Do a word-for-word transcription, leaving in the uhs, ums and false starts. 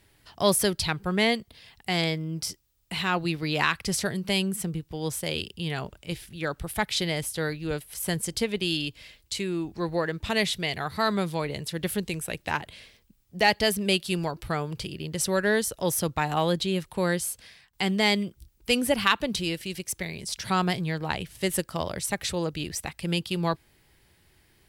Also temperament and how we react to certain things. Some people will say, you know, if you're a perfectionist or you have sensitivity to reward and punishment or harm avoidance or different things like that, that does make you more prone to eating disorders. Also biology, of course. And then things that happen to you if you've experienced trauma in your life, physical or sexual abuse, that can make you more.